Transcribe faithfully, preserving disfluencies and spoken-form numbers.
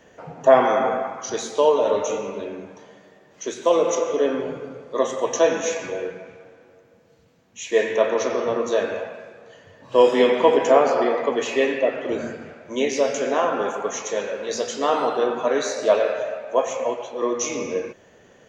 Tam przy stole rodzinnym, przy stole, przy którym rozpoczęliśmy święta Bożego Narodzenia. To wyjątkowy czas, wyjątkowe święta, których nie zaczynamy w Kościele, nie zaczynamy od Eucharystii, ale właśnie od rodziny.